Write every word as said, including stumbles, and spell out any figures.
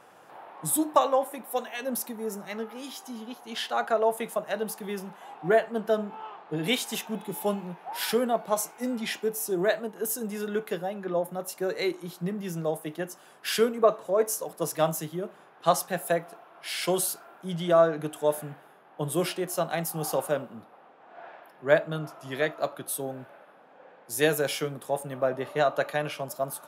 Super Laufweg von Adams gewesen. Ein richtig, richtig starker Laufweg von Adams gewesen. Redmond dann richtig gut gefunden. Schöner Pass in die Spitze. Redmond ist in diese Lücke reingelaufen. Hat sich gesagt, ey, ich nehme diesen Laufweg jetzt. Schön überkreuzt auch das Ganze hier. Pass perfekt. Schuss ideal getroffen. Und so steht es dann eins null Southampton. Redmond direkt abgezogen. Sehr, sehr schön getroffen. Den Ball, De Gea hat da keine Chance ranzukommen.